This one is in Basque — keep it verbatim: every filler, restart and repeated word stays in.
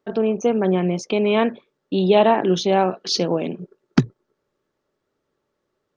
Sartu nintzen, baina neskenean ilara luzea zegoen.